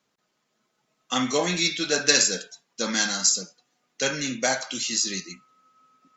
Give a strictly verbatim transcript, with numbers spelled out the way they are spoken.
"I'm going into the desert," the man answered, turning back to his reading.